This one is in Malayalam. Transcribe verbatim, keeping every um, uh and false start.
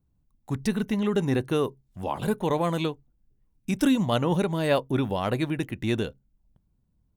കുറ്റകൃത്യങ്ങളുടെ നിരക്ക് വളരെ കുറവാണല്ലോ! ഇത്രയും മനോഹരമായ ഒരു വാടക വീട് കിട്ടിയത്.